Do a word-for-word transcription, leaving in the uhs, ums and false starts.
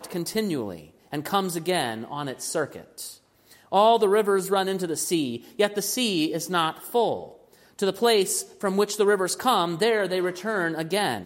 continually and comes again on its circuit. All the rivers run into the sea, yet the sea is not full. To the place from which the rivers come, there they return again.